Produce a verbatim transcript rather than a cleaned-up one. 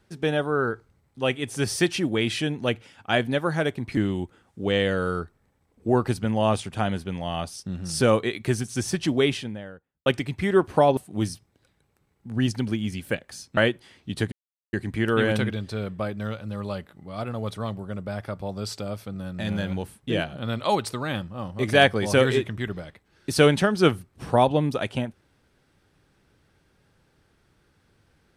been ever like it's the situation like I've never had a computer where work has been lost or time has been lost. Mm-hmm. So because it, it's the situation there, like the computer problem was reasonably easy fix, right? You took your computer yeah, in, we took it into Byte and, and they were like, well, I don't know what's wrong. We're going to back up all this stuff and then and uh, then we'll yeah and then oh it's the RAM. Oh okay. Exactly. Well, so here's it, your computer back. So in terms of problems, I can't.